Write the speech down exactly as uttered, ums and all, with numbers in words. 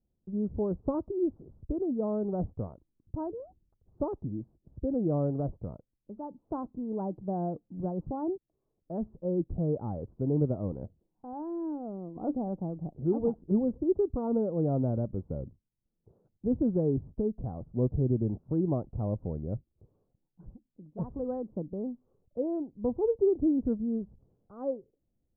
For Sati's Spin a Yarn Restaurant. Pardon? Sati's Spin a Yarn Restaurant. Is that Sati like the rice one? S A K I. It's the name of the owner. Oh, okay, okay, okay. Who okay. was who was featured prominently on that episode. This is a steakhouse located in Fremont, California. Exactly where it should be. And before we get into these reviews, I